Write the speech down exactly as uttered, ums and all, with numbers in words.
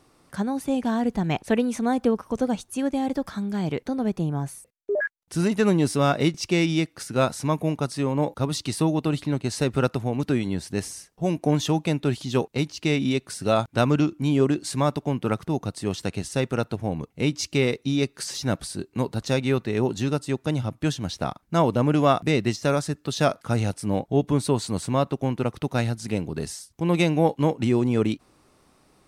可能性があるため、それに備えておくことが必要であると考えると述べています。続いてのニュースは エイチケーイーエックス がスマコン活用の株式相互取引の決済プラットフォームというニュースです。香港証券取引所 エイチケーイーエックス が ダブリュー によるスマートコントラクトを活用した決済プラットフォーム エイチケーイーエックス シナプスの立ち上げ予定をじゅうがつよっかに発表しました。なお ダブリュー は米デジタルアセット社開発のオープンソースのスマートコントラクト開発言語です。この言語の利用により